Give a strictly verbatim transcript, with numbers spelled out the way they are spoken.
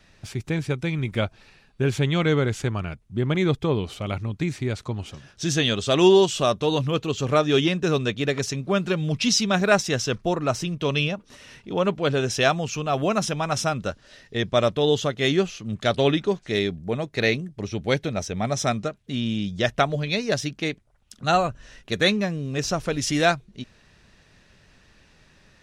Asistencia técnica del señor Everest Semanat. Bienvenidos todos a las noticias como son. Sí, señor. Saludos a todos nuestros radio oyentes donde quiera que se encuentren. Muchísimas gracias eh, por la sintonía. Y bueno, pues les deseamos una buena Semana Santa eh, para todos aquellos católicos que, bueno, creen, por supuesto, en la Semana Santa y ya estamos en ella. Así que, nada, que tengan esa felicidad y